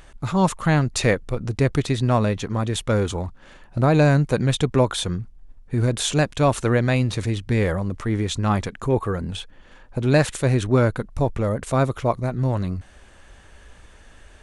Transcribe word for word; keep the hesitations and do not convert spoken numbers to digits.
A half-crown tip put the deputy's knowledge at my disposal, and I learned that Mister Bloxham, who had slept off the remains of his beer on the previous night at Corcoran's, had left for his work at Poplar at five o'clock that morning.